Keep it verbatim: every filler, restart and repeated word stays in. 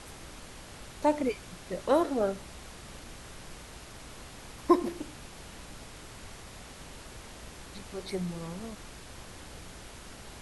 Tá acredita? Aham. De continuar.